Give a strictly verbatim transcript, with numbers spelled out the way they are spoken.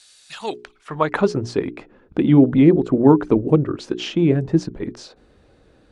I hope, for my cousin's sake, that you will be able to work the wonders that she anticipates.